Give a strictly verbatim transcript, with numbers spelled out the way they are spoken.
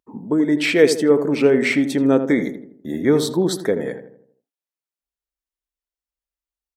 были частью окружающей темноты, ее сгустками.